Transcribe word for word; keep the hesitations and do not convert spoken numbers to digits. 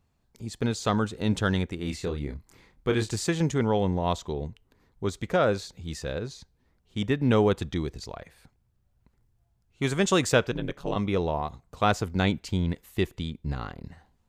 He spent his summers interning at the A C L U. But his decision to enroll in law school was because, he says, he didn't know what to do with his life. He was eventually accepted into Columbia Law, class of nineteen fifty-nine.